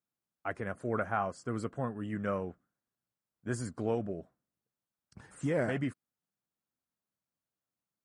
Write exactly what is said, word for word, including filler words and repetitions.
I can afford a house. There was a point where, you know, this is global. Yeah. Maybe